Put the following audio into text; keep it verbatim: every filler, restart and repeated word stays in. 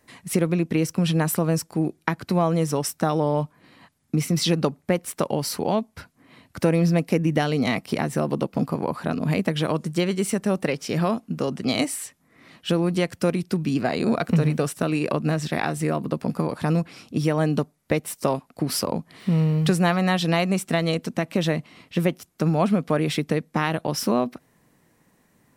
si robili prieskum, že na Slovensku aktuálne zostalo, myslím si, že do päťsto osôb, ktorým sme kedy dali nejaký azyl alebo doplnkovú ochranu. Hej? Takže od deväťdesiattri do dnes, že ľudia, ktorí tu bývajú a ktorí mm. dostali od nás že azyl alebo doplnkovú ochranu, ich je len do päťsto kusov. Mm. Čo znamená, že na jednej strane je to také, že, že veď to môžeme poriešiť, to je pár osôb,